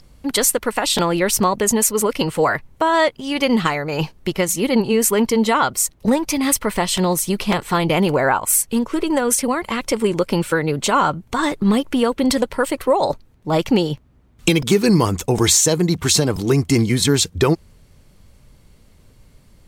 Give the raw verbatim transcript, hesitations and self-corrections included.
Just the professional your small business was looking for. But you didn't hire me because you didn't use LinkedIn Jobs. LinkedIn has professionals you can't find anywhere else, including those who aren't actively looking for a new job, but might be open to the perfect role, like me. In a given month, over seventy percent of LinkedIn users don't